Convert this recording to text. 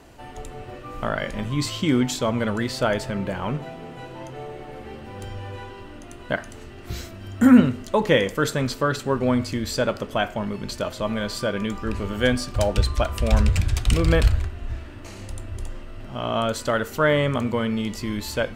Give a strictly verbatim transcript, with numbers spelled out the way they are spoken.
Alright, and he's huge, so I'm going to resize him down. There. Okay, first things first, we're going to set up the platform movement stuff. So I'm going to set a new group of events, call this platform movement. Uh, start a frame. I'm going to need to set